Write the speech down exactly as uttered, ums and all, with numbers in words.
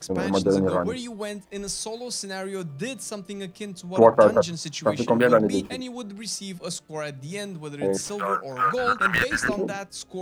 expansions ago, where you went in a solo scenario, did something akin to what a dungeon situation would be, and you would receive a score at the end, whether it's silver or gold, and based on that score